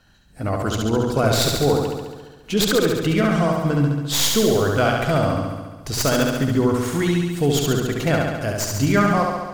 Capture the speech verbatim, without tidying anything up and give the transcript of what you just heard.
and offers world-class support. Just go to d r hoffman store dot com to sign up for your free FullScript account. That's D R Hoffman.